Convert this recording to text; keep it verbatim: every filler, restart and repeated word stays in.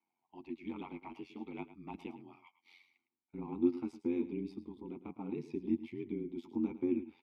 en déduire la répartition de la matière noire. Alors un autre aspect de l'émission dont on n'a pas parlé, c'est l'étude de ce qu'on appelle